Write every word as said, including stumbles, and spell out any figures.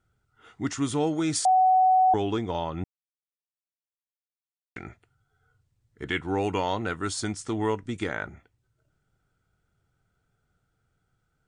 which was always rolling on. It had rolled on ever since the world began.